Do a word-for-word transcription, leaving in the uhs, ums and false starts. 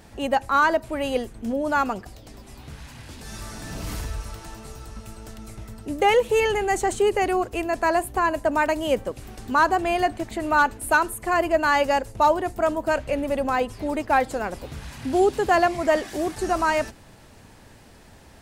ഇത് ആലപ്പുഴയിൽ മൂന്നാം അംഗം. ഡൽഹിയിൽ നിന്ന് ശശി തരൂർ ഇന്ന് തലസ്ഥാനത്ത് മടങ്ങിയെത്തും. മതമേലധ്യക്ഷന്മാർ, സാംസ്കാരിക നായകർ, പൗരപ്രമുഖർ എന്നിവരുമായി കൂടിക്കാഴ്ച നടത്തും. ബൂത്ത് തലം മുതൽ ഊർജിതമായ